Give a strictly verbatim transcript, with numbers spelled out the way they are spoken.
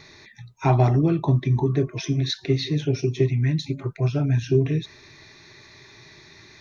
Avalua el contingut de possibles queixes o suggeriments i proposa mesures.